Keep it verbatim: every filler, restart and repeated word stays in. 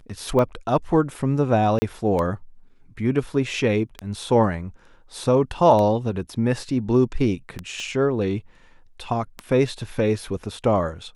It swept upward from the valley floor, beautifully shaped and soaring, so tall that its misty blue peak could surely talk face to face with the stars.